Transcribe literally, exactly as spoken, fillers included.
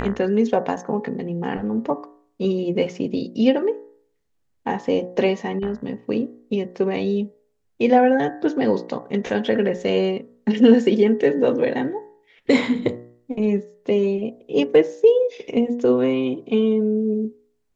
Entonces mis papás como que me animaron un poco y decidí irme. Hace tres años me fui y estuve ahí y la verdad pues me gustó. Entonces regresé los siguientes dos veranos. Este, y pues sí, estuve en